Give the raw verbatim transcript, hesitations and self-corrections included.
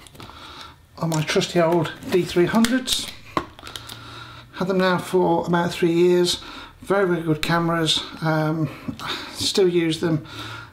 are my trusty old D three hundreds. Had them now for about three years. Very, very good cameras. Um, still use them.